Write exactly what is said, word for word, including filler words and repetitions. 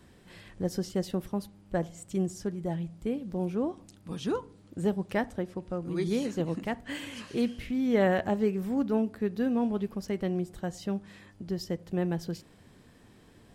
L'association France-Palestine Solidarité, bonjour. Bonjour. zéro quatre, il ne faut pas oublier, oui. zéro quatre. Et puis, euh, avec vous, donc, deux membres du conseil d'administration de cette même association.